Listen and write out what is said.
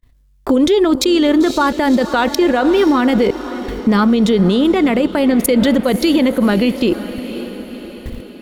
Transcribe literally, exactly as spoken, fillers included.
குன்றின் உச்சியிலிருந்து பார்த்த அந்த காட்சி ரம்மியமானது. நாம் இன்று நீண்ட நடைப்பயணம் சென்றது பற்றி எனக்கு மகிழ்ச்சி.